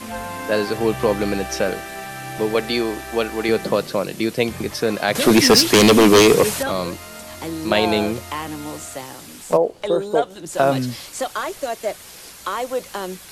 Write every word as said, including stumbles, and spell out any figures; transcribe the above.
that is a whole problem in itself. But what do you what what are your thoughts on it? Do you think it's an actually sustainable way of um, mining? Animal sounds. Well, first I love them so um, much. So I thought that I would um